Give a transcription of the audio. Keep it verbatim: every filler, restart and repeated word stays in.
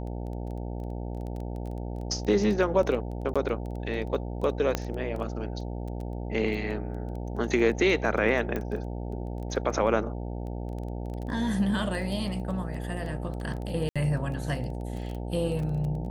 Sí, sí, son cuatro, son cuatro, eh, cuatro, cuatro horas y media más o menos. Eh, así que sí, está re bien, es- es- se pasa volando. Ah, no, re bien, es como viajar a la costa eh, desde Buenos Aires. Eh,